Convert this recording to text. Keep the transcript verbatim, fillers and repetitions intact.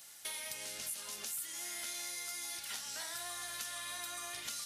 从此他们